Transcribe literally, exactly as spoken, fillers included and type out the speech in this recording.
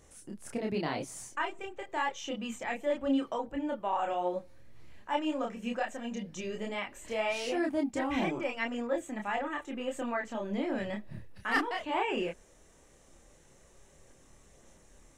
it's going to be nice. I think that that should be, st- I feel like when you open the bottle, I mean, look, if you've got something to do the next day. Sure, then don't. Depending, I mean, listen, if I don't have to be somewhere till noon, I'm okay.